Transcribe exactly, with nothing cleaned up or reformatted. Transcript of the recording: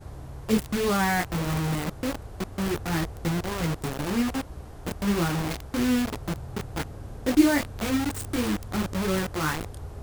If you are romantic, if you are single and loyal, if you are mature, if you are instinct of your life,